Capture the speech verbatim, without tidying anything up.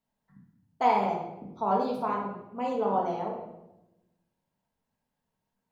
แต่ขอรีฟันไม่รอแล้ว